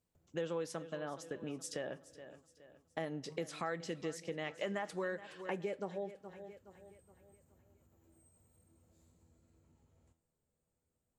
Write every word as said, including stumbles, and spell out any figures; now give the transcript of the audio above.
there's always something else that needs to, and it's hard to disconnect. And that's where I get the whole,